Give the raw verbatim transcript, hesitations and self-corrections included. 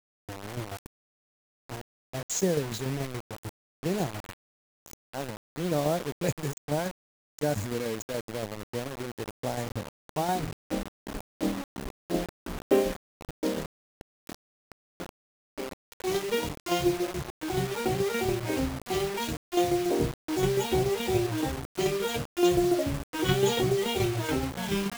sinners in there. You know, I don't, you know, I would play this time. Got to get it started off on the piano. We'll get a flying, flying.